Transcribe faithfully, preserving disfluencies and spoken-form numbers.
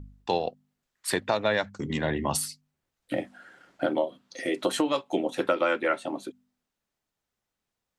と世田谷区になります。えあのえー、と小学校も世田谷でいらっしゃいます。